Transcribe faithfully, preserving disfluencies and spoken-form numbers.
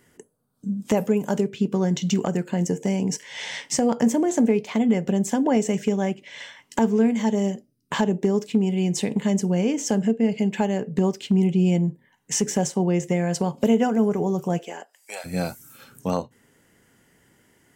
that bring other people in to do other kinds of things. So in some ways I'm very tentative, but in some ways I feel like I've learned how to how to build community in certain kinds of ways. So I'm hoping I can try to build community in successful ways there as well. But I don't know what it will look like yet. Yeah, yeah. Well,